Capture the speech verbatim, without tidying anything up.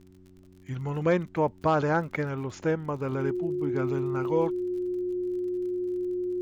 Il monumento appare anche nello stemma della Repubblica del Nagorno